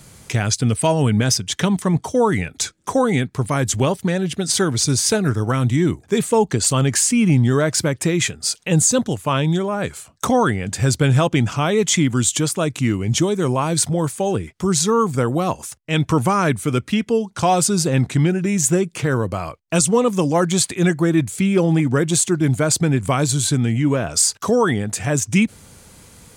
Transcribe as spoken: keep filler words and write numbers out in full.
Cast and the following message come from Corient. Corient provides wealth management services centered around you. They focus on exceeding your expectations and simplifying your life. Corient has been helping high achievers just like you enjoy their lives more fully, preserve their wealth, and provide for the people, causes, and communities they care about. As one of the largest integrated fee-only registered investment advisors in the U S, Corient has deep